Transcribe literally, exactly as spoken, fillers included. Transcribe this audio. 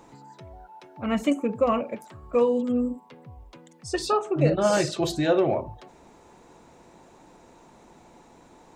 And I think we've got a golden esophagus. Nice. What's the other one?